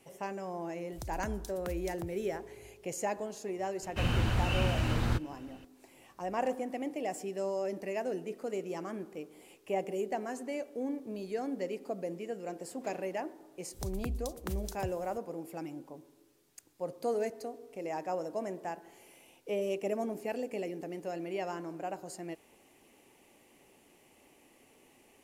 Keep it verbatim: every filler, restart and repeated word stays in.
Zano, el Taranto y Almería, que se ha consolidado y se ha caracterizado en el último año. Además, recientemente le ha sido entregado el disco de Diamante, que acredita más de un millón de discos vendidos durante su carrera. Es un hito nunca logrado por un flamenco. Por todo esto que le acabo de comentar, eh, queremos anunciarle que el Ayuntamiento de Almería va a nombrar a José Mercado